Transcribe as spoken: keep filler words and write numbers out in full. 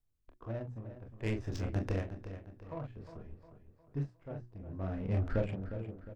glancing at the faces of the dead, cautiously, distrusting my impression.